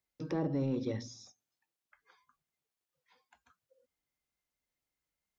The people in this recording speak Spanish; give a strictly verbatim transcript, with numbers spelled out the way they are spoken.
de ellas.